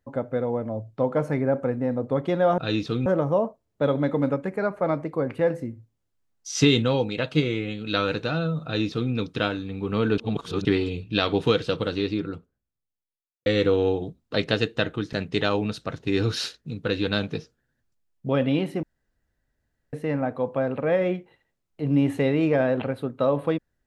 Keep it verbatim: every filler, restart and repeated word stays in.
toca, pero bueno, toca seguir aprendiendo. ¿Tú a quién le vas Ahí de son. los dos? Pero me comentaste que eras fanático del Chelsea. Sí, no, mira que la verdad, ahí soy neutral, ninguno de los como que le hago fuerza, por así decirlo. Pero hay que aceptar que usted han tirado unos partidos impresionantes. Buenísimo, sí, en la Copa del Rey, y ni se diga, el resultado fue